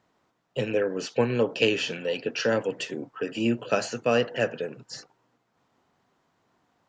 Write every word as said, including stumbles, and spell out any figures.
And there was one location they could travel to review classified evidence.